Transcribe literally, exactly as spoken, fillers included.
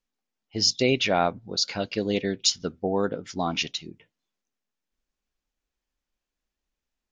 His day job was calculator to the Board of Longitude.